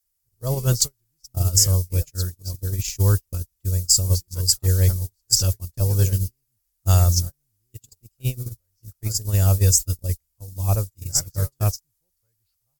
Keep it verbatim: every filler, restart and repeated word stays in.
relevant, uh, some of which are, you know, very short, but doing some of the most daring stuff on television. Um, it just became increasingly obvious that, like, a lot of these, like, our top